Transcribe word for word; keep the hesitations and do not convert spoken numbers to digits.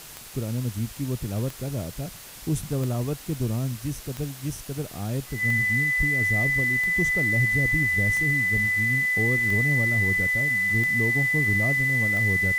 कुरान मजीद की वो तिलावत कर रहा था, उस तिलावत के दौरान जिस कदर जिस कदर आयत गमगीन थी, अजाब वाली थी, तो उसका लहजा भी वैसे ही गमगीन और रोने वाला हो जाता, लोगों को रुला देने वाला हो जाता।